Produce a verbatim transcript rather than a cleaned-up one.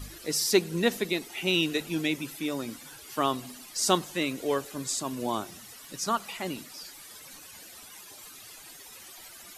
a significant pain that you may be feeling from something or from someone. It's not pennies.